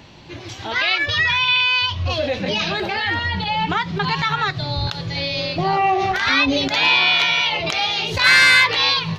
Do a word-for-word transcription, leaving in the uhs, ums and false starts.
Okay. Mat, magkata ka, Mat. Happy birthday sa amin.